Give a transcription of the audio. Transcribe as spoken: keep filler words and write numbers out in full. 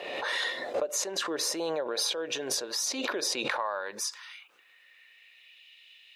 But since we're seeing a resurgence of secrecy cards,